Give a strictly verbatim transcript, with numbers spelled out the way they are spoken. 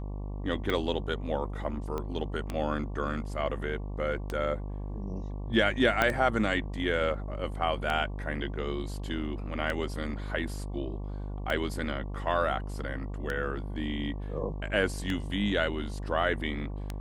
you know, get a little bit more comfort, a little bit more endurance out of it. But uh, yeah, yeah, I have an idea of how that kind of goes too. When I was in high school, I was in a car accident where the oh. S U V I was driving